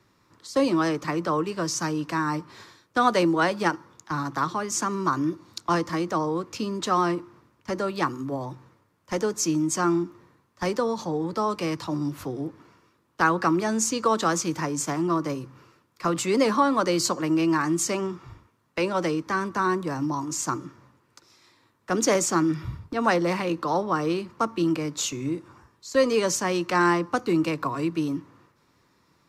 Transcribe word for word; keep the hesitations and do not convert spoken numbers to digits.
雖然我哋睇到呢個世界，當我哋每一日啊打開新聞，我哋睇到天災，睇到人禍，睇到戰爭，睇到好多嘅痛苦。但我感恩詩歌再一次提醒我哋，求主你開我哋屬靈嘅眼睛，俾我哋單單仰望神。感謝神，因為你係嗰位不變嘅主。雖然呢個世界不斷嘅改變，